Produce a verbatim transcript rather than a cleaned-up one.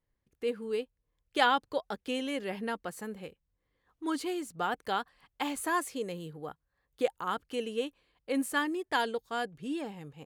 تے ہوئے کہ آپ کو اکیلے رہنا پسند ہے، مجھے اس بات کا احساس ہی نہیں ہوا کہ آپ کے لیے انسانی تعلقات بھی اہم ہیں۔